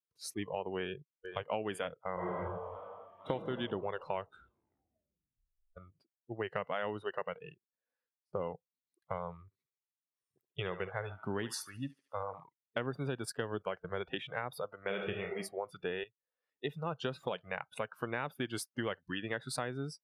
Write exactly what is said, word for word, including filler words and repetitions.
sleep all the way, like always at um twelve thirty to one o'clock, and wake up. I always wake up at eight. So, um, you know, been having great sleep. Um, ever since I discovered like the meditation apps, I've been meditating at least once a day, if not just for like naps. Like for naps, they just do like breathing exercises.